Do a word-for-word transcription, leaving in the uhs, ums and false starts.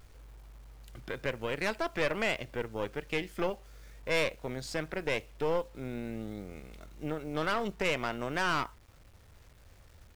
per, per voi, in realtà per me e per voi, perché il flow è, come ho sempre detto, mh, non, non ha un tema, non ha